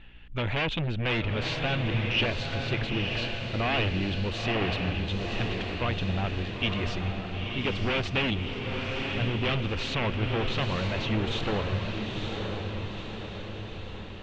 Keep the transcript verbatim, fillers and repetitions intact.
Though Hareton has made him a standing jest for six weeks, and I have used more serious measures and attempted to frighten him out of his idiocy, he gets worse daily, and will be under the sod before summer unless you restore him.